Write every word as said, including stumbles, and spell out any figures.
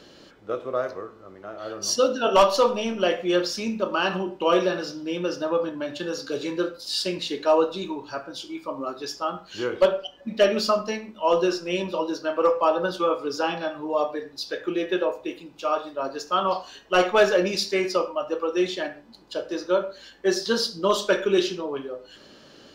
That's what I've heard. I mean, I, I don't know. So there are lots of names, like we have seen the man who toiled and his name has never been mentioned is Gajendra Singh Shekhawat, who happens to be from Rajasthan. Yes. But let me tell you something, all these names, all these member of parliaments who have resigned and who have been speculated of taking charge in Rajasthan, or likewise any states of Madhya Pradesh and Chhattisgarh, it's just no speculation over here.